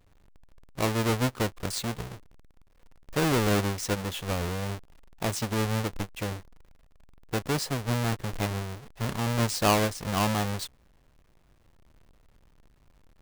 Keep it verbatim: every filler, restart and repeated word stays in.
and Ludovico Placido. "Tell you, lady," said the Chevalier, as he gave me the picture, "that this has been my companion, and only solace in all my misfortunes.